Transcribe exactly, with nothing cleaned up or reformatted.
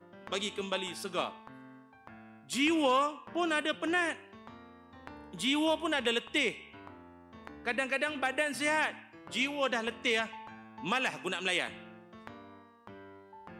bagi kembali segar. Jiwa pun ada penat. Jiwa pun ada letih. Kadang-kadang badan sihat, jiwa dah letih lah. Malas aku nak melayan.